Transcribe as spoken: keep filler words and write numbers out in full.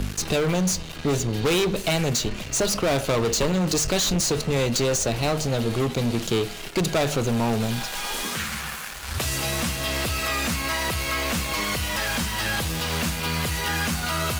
experiments with wave energy. Subscribe for our channel. Discussions of new ideas are held in our group in V K. Goodbye for the moment.